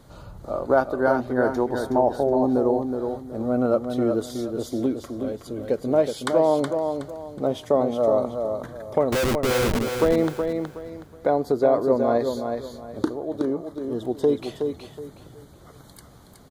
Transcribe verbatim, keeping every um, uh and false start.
Uh, wrapped it around here, I drilled a small hole in the middle and run it up to this this loop. Right, so we've got the nice strong, nice strong uh, point of lever there in the frame. Bounces out real nice. And so what we'll do is we'll take